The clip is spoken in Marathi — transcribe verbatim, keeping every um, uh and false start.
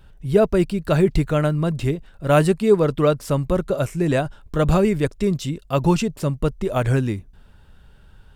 यापैकी काही ठिकाणांमध्ये राजकीय वर्तुळात संपर्क असलेल्या प्रभावी व्यक्तींची अघोषित संपत्ती आढळली.